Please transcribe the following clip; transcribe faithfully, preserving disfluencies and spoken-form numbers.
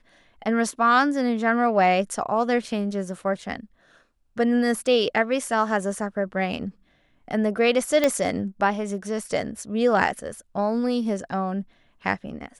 and responds in a general way to all their changes of fortune. But in the state, every cell has a separate brain, and the greatest citizen, by his existence, realizes only his own happiness.